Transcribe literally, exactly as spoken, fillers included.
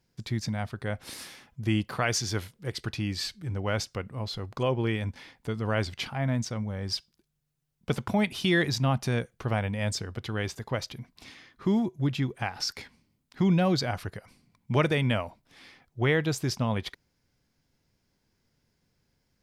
institutes in Africa, the crisis of expertise in the West, but also globally, and the, the rise of China in some ways. But the point here is not to provide an answer, but to raise the question. Who would you ask? Who knows Africa? What do they know? Where does this knowledge come